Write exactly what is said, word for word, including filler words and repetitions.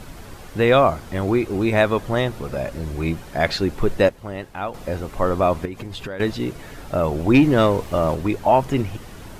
They are, and we, we have a plan for that, and we've actually put that plan out as a part of our vacant strategy. Uh, we know uh, we often